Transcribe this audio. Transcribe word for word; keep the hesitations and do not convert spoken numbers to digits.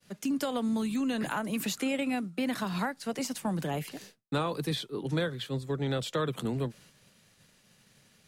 tientallen miljoenen aan investeringen binnengeharkt. Wat is dat voor een bedrijfje? Nou, het is opmerkelijk, want het wordt nu naar het start-up genoemd.